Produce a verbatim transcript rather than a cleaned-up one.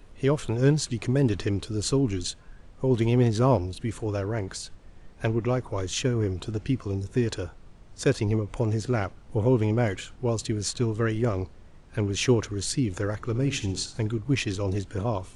He often earnestly commended him to the soldiers, holding him in his arms before their ranks, and would likewise show him to the people in the theatre, setting him upon his lap, or holding him out whilst he was still very young, and was sure to receive their acclamations and good wishes on his behalf.